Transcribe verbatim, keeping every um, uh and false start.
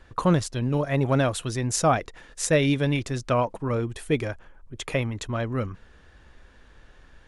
Coniston nor anyone else was in sight, save Anita's dark-robed figure, which came into my room.